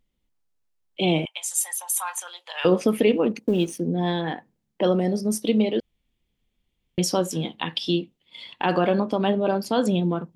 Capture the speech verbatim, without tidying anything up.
É, essa sensação de solidão. Eu sofri muito com isso, na pelo menos nos primeiros sozinha. Aqui agora eu não tô mais morando sozinha, eu moro